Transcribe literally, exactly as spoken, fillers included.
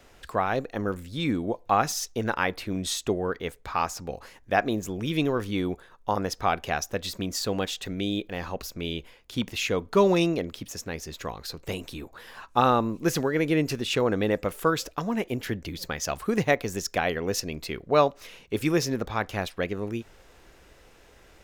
Subscribe and review us in the iTunes store if possible. That means leaving a review on this podcast. That just means so much to me, and it helps me keep the show going and keeps us nice and strong. So thank you. Um, listen, we're going to get into the show in a minute, but first I want to introduce myself. Who the heck is this guy you're listening to? Well, if you listen to the podcast regularly,